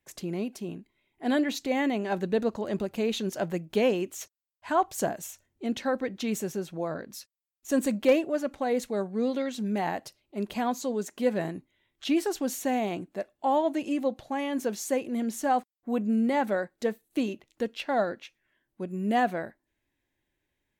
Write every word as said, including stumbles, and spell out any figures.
sixteen eighteen. An understanding of the biblical implications of the gates helps us interpret Jesus' words. Since a gate was a place where rulers met and counsel was given, Jesus was saying that all the evil plans of Satan himself would never defeat the church, would never.